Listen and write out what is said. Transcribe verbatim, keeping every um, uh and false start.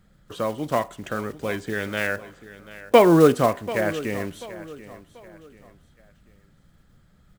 ourselves. We'll talk some tournament plays here and there, but we're really talking cash games.